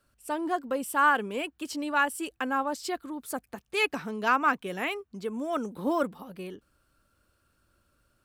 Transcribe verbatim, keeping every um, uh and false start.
सङ्घक बैसारमे किछु निवासी अनावश्यक रूपसँ ततेक हंगामा केलनि जे मोन घोर भऽ गेल।